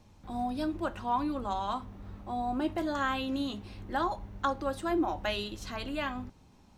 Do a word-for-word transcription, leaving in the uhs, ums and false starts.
อ๋อยังปวดท้องอยู่เหรออ๋อไม่เป็นไรนี่แล้วเอาตัวช่วยหมอไปใช้หรือยัง